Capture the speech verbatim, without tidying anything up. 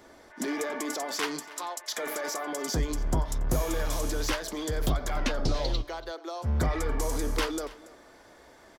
Leave that bitch on scene. Skirt fast, I'm on scene. Uh, don't let hoe just ask me if I got that blow. Got that blow. Call it broke, hit pull up.